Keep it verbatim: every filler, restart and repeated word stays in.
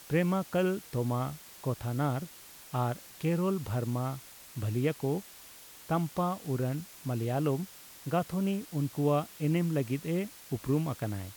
ᱯᱨᱮᱢᱟᱠᱠᱟᱞ ᱛᱳᱢᱟ ᱠᱚᱛᱷᱟᱱᱟᱨ ᱟᱨ ᱠᱮᱨᱚᱞ ᱵᱷᱟᱨᱢᱟ ᱵᱷᱟᱞᱤᱭᱟᱠᱳ ᱛᱟᱢᱯᱟ ᱩᱨᱟᱱ ᱢᱟᱞᱚᱭᱟᱞᱚᱢ ᱜᱟᱹᱛᱷᱚᱱᱤ ᱩᱱᱠᱩᱣᱟᱜ ᱮᱱᱮᱢ ᱞᱟᱹᱜᱤᱫ ᱮ ᱩᱯᱨᱩᱢ ᱟᱠᱟᱱᱟᱭ ᱾